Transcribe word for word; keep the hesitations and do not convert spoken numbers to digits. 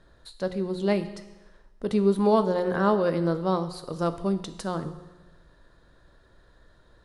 that he was late, but he was more than an hour in advance of the appointed time.